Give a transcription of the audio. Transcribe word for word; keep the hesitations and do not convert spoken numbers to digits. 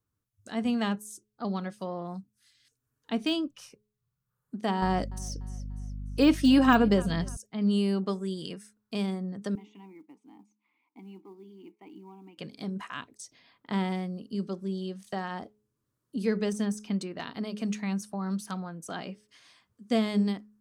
I think that's a wonderful, I think that if you have a business and you believe in the mission of your business and you believe that you want to make an impact and you believe that your business can do that and it can transform someone's life, then